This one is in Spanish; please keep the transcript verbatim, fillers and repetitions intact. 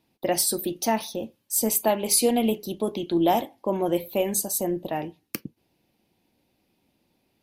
Tras su fichaje, se estableció en el equipo titular como defensa central.